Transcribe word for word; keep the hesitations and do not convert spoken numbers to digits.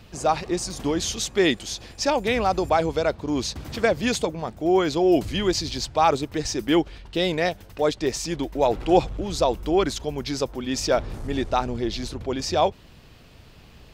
esses dois suspeitos. Se alguém lá do bairro Vera Cruz tiver visto alguma coisa ou ouviu esses disparos e percebeu quem, né, pode ter sido o autor, os autores, como diz a polícia militar no registro policial,